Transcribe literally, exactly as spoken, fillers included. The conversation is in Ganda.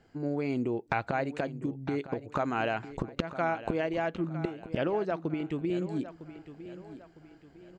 muwendo akaali kajjudde okukamala ku ttaka kwe yali atudde yalowooza ku bintu bingi